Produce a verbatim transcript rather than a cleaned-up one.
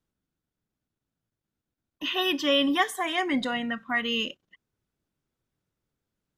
Hey Jane, yes, I am enjoying the party.